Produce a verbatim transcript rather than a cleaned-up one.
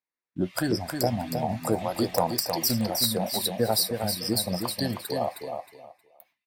Le présent amendement prévoit d'étendre cette exonération aux opérations réalisées sur notre territoire.